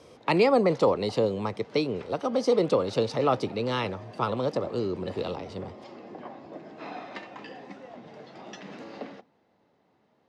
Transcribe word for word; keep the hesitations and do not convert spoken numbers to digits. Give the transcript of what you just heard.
อันนี้มันเป็นโจทย์ในเชิงมาร์เก็ตติ้งแล้วก็ไม่ใช่เป็นโจทย์ในเชิงใช้ลอจิกได้ง่ายเนาะฟังแล้วมันก็จะแบบเออมันคืออะไรใช่ไหม